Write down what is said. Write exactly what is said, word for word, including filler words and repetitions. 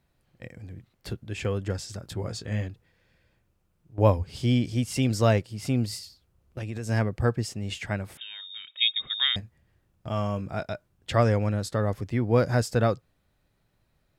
And to, the show addresses that to us. And whoa, he, he seems like he seems like he doesn't have a purpose, and he's trying to. Um, I, I, Charlie, I want to start off with you. What has stood out